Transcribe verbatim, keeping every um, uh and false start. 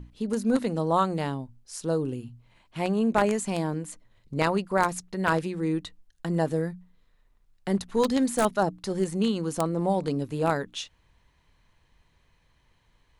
He was moving along now, slowly, hanging by his hands. Now he grasped an ivy root, another, and pulled himself up till his knee was on the molding of the arch.